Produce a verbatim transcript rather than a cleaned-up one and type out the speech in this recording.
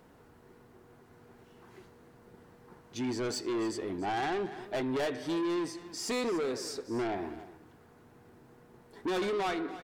Jesus is a man, and yet he is sinless man. Now you might